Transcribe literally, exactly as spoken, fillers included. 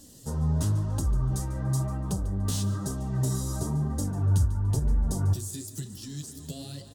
This is produced by